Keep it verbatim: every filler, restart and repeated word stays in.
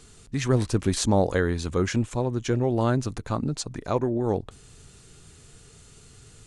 These relatively small areas of ocean follow the general lines of the continents of the outer world.